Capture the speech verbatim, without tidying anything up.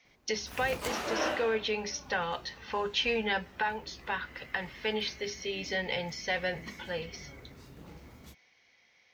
Despite this discouraging start, Fortuna bounced back and finished the season in seventh place.